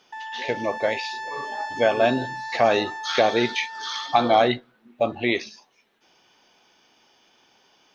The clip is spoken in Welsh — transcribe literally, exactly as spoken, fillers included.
Cefnogaeth, felen, cau, garej, angau, ymhlith.